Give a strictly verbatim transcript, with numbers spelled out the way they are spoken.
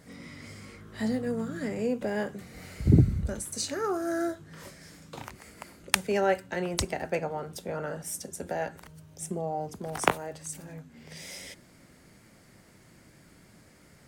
I don't know why, but that's the shower. I feel like I need to get a bigger one, to be honest. It's a bit small, small side, so...